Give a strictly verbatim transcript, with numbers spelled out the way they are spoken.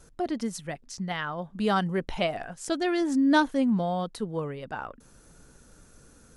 But it is wrecked now, beyond repair, so there is nothing more to worry about.